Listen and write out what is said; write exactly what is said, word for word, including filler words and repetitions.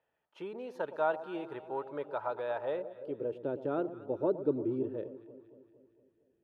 चीनी सरकार की एक रिपोर्ट में कहा गया है कि भ्रष्टाचार बहुत गंभीर है।